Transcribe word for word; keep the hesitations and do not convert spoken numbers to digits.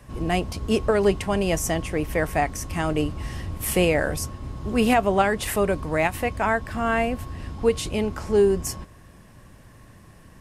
Early twentieth century Fairfax County fairs. We have a large photographic archive, which includes